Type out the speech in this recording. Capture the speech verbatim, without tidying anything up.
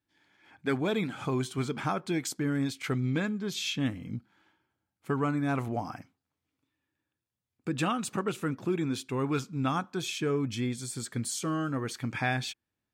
The wedding host was about to experience tremendous shame for running out of wine. But John's purpose for including this story was not to show Jesus' concern or his compassion.